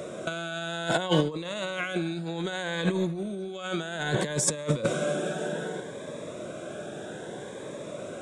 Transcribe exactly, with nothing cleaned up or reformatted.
أغنى عنه ماله وما كسب